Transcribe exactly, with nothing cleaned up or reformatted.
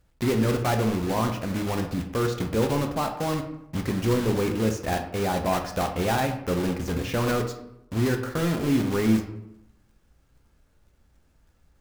To get notified when we launch and be one of the first to build on the platform, you can join the waitlist at A I box dot A I. The link is in the show notes. We are currently raising